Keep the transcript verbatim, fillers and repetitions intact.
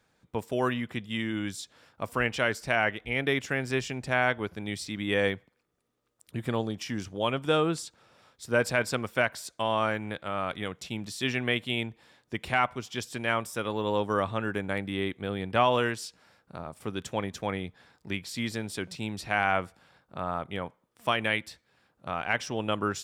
Before you could use a franchise tag and a transition tag with the new C B A. You can only choose one of those. So that's had some effects on uh, you know, team decision making. The cap was just announced at a little over one hundred ninety-eight million dollars uh, for the twenty twenty league season. So teams have uh, you know finite uh, actual numbers